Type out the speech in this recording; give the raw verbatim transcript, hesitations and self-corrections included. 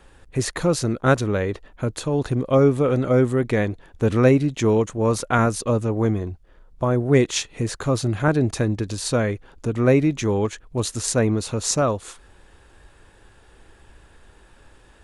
His cousin Adelaide had told him over and over again that Lady George was as other women, by which his cousin had intended to say that Lady George was the same as herself.